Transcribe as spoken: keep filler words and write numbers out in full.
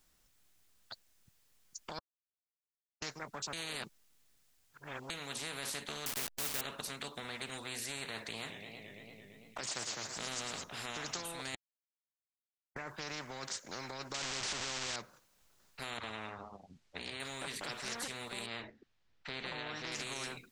देखना पसंद नहीं, मुझे वैसे तो देखो ज़्यादा पसंद तो कॉमेडी मूवीज ही रहती हैं। अच्छा अच्छा आ, हाँ, फिर तो मैं फेरी बहुत बहुत बार देख चुके होंगे आप। हाँ, ये मूवीज काफी अच्छी मूवी है। फिर फेरी